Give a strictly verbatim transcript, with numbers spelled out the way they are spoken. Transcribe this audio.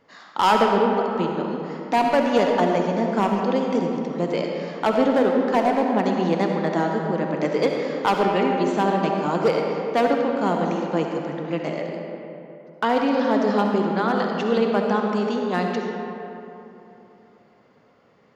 ஆடவரும் பெண்ணும் தம்பதியர் அல்ல என காவல்துறை தெரிவித்துள்ளது. அவ்விருவரும் கணவன் மனைவி என முன்னதாக கூறப்பட்டது. அவர்கள் விசாரணைக்காக தடுப்பு காவலில் வைக்கப்பட்டுள்ளனர். ஐடில் ஹஜ்ஹா பெருநாள் ஜூலை பத்தாம் தேதி ஞாயிற்று